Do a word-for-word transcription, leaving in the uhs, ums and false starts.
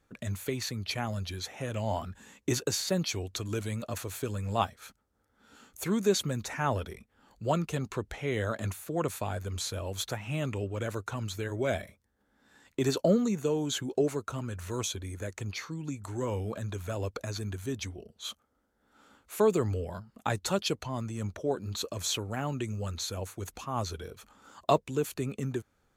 and facing challenges head-on is essential to living a fulfilling life. Through this mentality, one can prepare and fortify themselves to handle whatever comes their way. It is only those who overcome adversity that can truly grow and develop as individuals. Furthermore, I touch upon the importance of surrounding oneself with positive, uplifting individuals